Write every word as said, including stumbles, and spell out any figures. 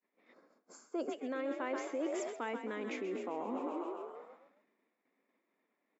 six nine five six five nine three four.